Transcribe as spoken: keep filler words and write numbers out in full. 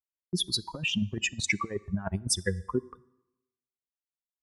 This was a question which Mister Gray could not answer very quickly.